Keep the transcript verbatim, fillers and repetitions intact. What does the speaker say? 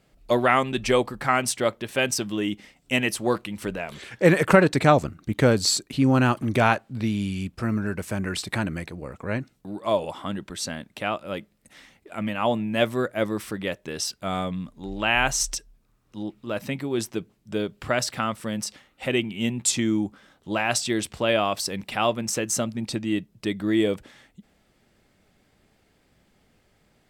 around the Joker construct defensively, and it's working for them. And a credit to Calvin, because he went out and got the perimeter defenders to kind of make it work, right? Oh, one hundred percent. Cal, like, I mean, I will never, ever forget this. Um, last, I think it was the, the press conference heading into last year's playoffs, and Calvin said something to the degree of,